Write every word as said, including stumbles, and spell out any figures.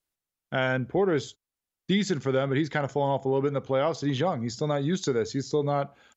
And Porter's decent for them, but he's kind of fallen off a little bit in the playoffs, and he's young. He's still not used to this. He's still not